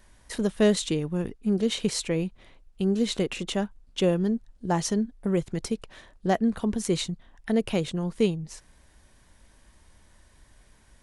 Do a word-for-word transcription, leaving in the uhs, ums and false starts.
For the first year were English history, English literature, German, Latin, arithmetic, Latin composition, and occasional themes.